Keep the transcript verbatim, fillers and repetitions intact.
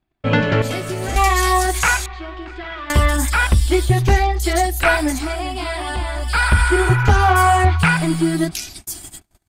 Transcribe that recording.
This your friends just wanna hang out. To the bar and to the